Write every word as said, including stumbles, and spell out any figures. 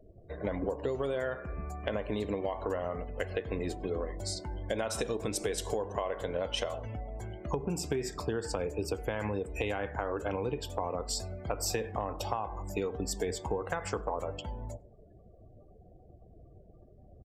and I'm warped over there, and I can even walk around by clicking these blue rings. And that's the OpenSpace core product in a nutshell. OpenSpace ClearSight is a family of A I-powered analytics products that sit on top of the OpenSpace core capture product.